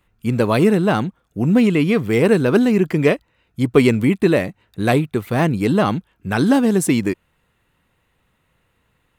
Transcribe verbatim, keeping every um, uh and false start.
இந்த வயர் எல்லாம் உண்மையிலேயே வேற லெவல்ல இருக்குங்க! இப்ப என் வீட்டுல லைட், ஃபேன் எல்லாம் நல்லா வேலை செய்யுது.